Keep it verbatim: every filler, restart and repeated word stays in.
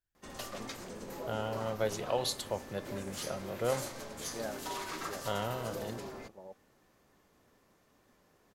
Äh, weil sie austrocknet, nehme ich an, oder? Ja. Ah, nein.